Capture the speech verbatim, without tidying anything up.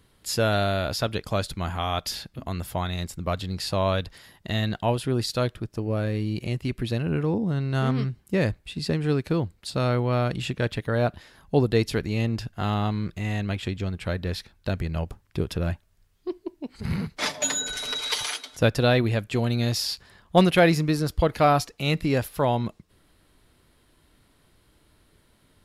It's uh, a subject close to my heart on the finance and the budgeting side, and I was really stoked with the way Anthea presented it all, and um, mm. yeah, she seems really cool. So uh, you should go check her out. All the deets are at the end, um, and make sure you join the trade desk. Don't be a knob. Do it today. So today we have joining us on the Tradies in Business podcast, Anthea from